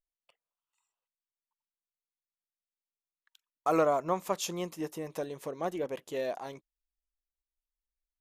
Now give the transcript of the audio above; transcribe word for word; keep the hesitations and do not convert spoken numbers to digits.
Allora, non faccio niente di attinente all'informatica perché an-